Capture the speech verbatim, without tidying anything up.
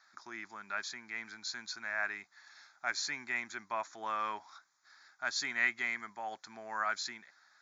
Cleveland. I've seen games in Cincinnati. I've seen games in Buffalo. I've seen a game in Baltimore. I've seen